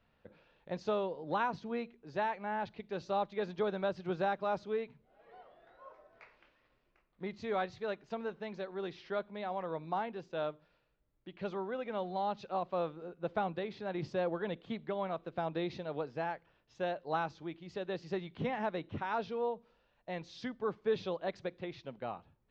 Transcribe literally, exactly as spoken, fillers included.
And so last week, Zach Nash kicked us off. Did you guys enjoy the message with Zach last week? Me too. I just feel like some of the things that really struck me, I want to remind us of, because we're really going to launch off of the foundation that he said. We're going to keep going off the foundation of what Zach said last week. He said this. He said, you can't have a casual and superficial expectation of God.